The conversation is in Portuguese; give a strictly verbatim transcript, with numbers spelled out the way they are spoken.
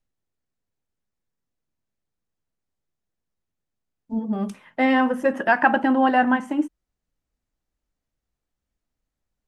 Uhum. É, você acaba tendo um olhar mais sensível.